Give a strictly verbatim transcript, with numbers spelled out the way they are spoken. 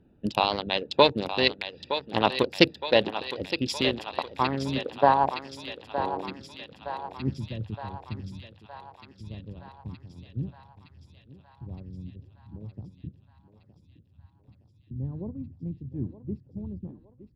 and Tyler made it twelve mil thick, and I put thick bed adhesive behind that. Now, what do we need to do? This corner's not